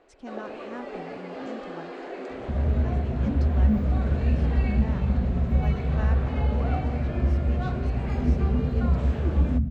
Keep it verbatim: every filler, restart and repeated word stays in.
cannot happen in the intellect, because the intellect is used to act by the fact that the intelligent species have received intellect.